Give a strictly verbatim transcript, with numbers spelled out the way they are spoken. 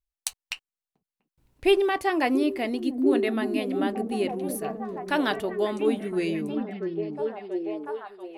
Piny mar Tanganyika nigi kuonde mang'eny mag dhi e rusa ka ng'ato gombo yueyo.